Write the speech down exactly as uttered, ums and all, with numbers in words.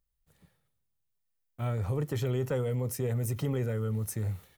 A hovoríte, že lietajú emócie. Medzi kým lietajú emócie?